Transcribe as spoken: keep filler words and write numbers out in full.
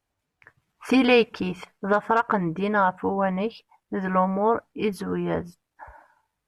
Tilaykit, d afraq n ddin ɣef uwanek d lumuṛ i zuyaz.